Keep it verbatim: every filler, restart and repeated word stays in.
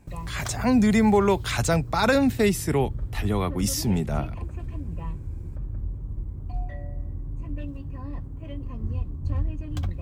가장 느린 볼로 가장 빠른 페이스로 달려가고 있습니다. 삼백 미터 앞 페른 방면 좌회전입니다.